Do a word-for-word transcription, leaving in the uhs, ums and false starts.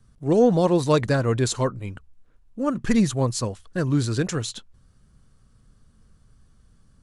Role models like that are disheartening. One pities oneself and loses interest.